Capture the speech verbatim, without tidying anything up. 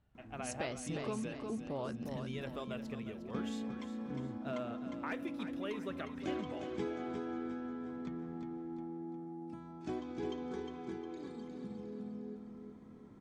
And I have in the N F L that's going to get worse. Uh, I think he plays like a pinball.